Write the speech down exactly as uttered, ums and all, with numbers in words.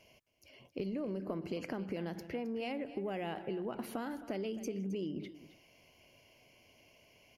Illum ikompli l-Kampjonat Premier wara l-waqfa tal-Għid il-Kbir.